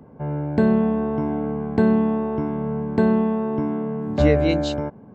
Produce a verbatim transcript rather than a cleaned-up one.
dziewięć